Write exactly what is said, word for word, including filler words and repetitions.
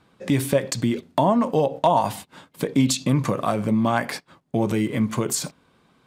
the effect to be on or off for each input, either the mic or the inputs